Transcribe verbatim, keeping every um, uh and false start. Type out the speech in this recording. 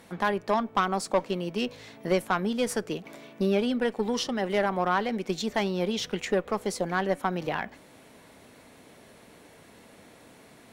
Antarit ton Panos Kokinidi dhe familjes së tij, një njeri i mrekullueshëm me vlera morale mbi të gjitha, një njeri i shkëlqyer profesional dhe familjar.